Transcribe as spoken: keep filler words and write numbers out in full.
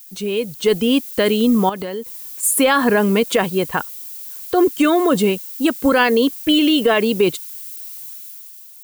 मुझे जदीद तरीन मॉडल स्याह रंग में चाहिए था। तुम क्यों मुझे ये पुरानी पीली गाड़ी बेच